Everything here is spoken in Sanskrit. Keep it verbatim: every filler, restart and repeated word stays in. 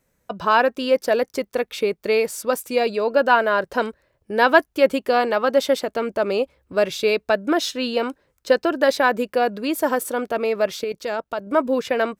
भारतीयचलच्चित्रक्षेत्रे स्वस्य योगदानार्थं नवत्यधिक नवदशशतं तमे वर्षे पद्मश्रियं, चतुर्दशाधिक द्विसहस्रं तमे वर्षे च पद्मभूषणं